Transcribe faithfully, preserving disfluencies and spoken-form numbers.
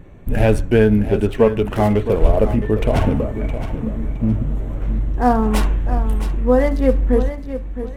has been the disruptive Congress that a lot of people are talking about. Mm-hmm. Um, um, what is your pers- what is your pers-